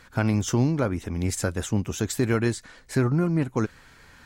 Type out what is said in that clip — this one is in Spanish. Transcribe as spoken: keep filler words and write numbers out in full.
Han In-sung, la viceministra de Asuntos Exteriores, se reunió el miércoles